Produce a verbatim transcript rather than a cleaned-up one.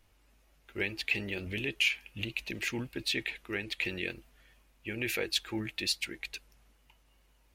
Grand Canyon Village liegt im Schulbezirk Grand Canyon Unified School District.